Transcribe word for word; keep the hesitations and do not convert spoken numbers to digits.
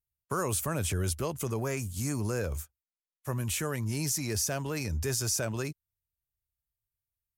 Burrow's furniture is built for the way you live. From ensuring easy assembly and disassembly